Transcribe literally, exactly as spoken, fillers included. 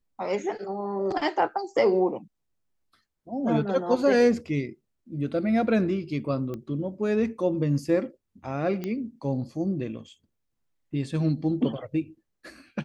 A veces no, no está tan seguro. No, y No, no, otra no cosa sé. es que yo también aprendí que cuando tú no puedes convencer a alguien, confúndelos. Y ese es un punto para ti.